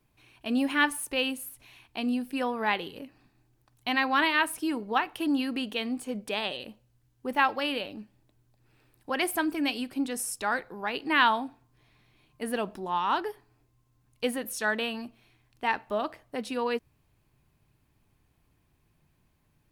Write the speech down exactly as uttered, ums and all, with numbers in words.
and you have space and you feel ready. And I want to ask you, what can you begin today without waiting? What is something that you can just start right now? Is it a blog? Is it starting that book that you always